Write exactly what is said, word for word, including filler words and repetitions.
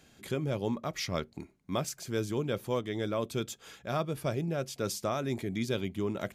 Krim herum abschalten. Musks Version der Vorgänge lautet, er habe verhindert, dass Starlink in dieser Region aktiv